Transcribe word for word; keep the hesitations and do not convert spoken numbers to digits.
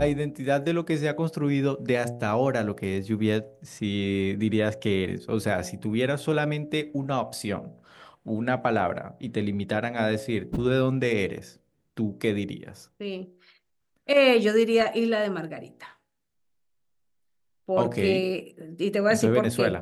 La identidad de lo que se ha construido de hasta ahora, lo que es Juviet, si dirías que eres, o sea, si tuvieras solamente una opción, una palabra, y te limitaran a decir, ¿tú de dónde eres? ¿Tú qué dirías? Sí. Eh, yo diría Isla de Margarita. Ok, Porque, y te voy a eso decir es por qué. Venezuela.